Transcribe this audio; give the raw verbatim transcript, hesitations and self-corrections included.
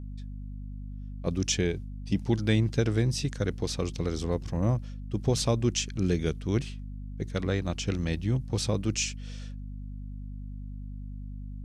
aduce tipuri de intervenții care pot să ajute la rezolva problema, tu poți să aduci legături pe care le ai în acel mediu, poți să aduci